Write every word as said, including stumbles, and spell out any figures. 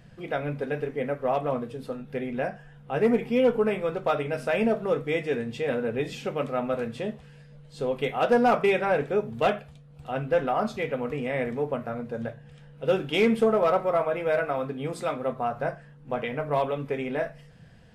தூக்கிட்டாங்கன்னு தெரியல, திருப்பி என்ன ப்ராப்ளம் வந்துச்சுன்னு சொல்ல தெரியல. அதே மாதிரி கீழே கூட இங்க வந்து பாத்தீங்கன்னா சைன் அப்னு ஒரு பேஜ் இருந்துச்சு, அதுல ரெஜிஸ்டர் பண்ற மாதிரி இருந்துச்சு. ஸோ ஓகே, அதெல்லாம் அப்படியே தான் இருக்கு. பட் அந்த லான்ச் டேட்டை மட்டும் ஏன் ரிமூவ் பண்ணிட்டாங்கன்னு தெரியல. அதாவது கேம்ஸோட வரப்போற மாதிரி வேற நான் வந்து நியூஸ்லாம் கூட பார்த்தேன், பட் என்ன ப்ராப்ளம் தெரியல.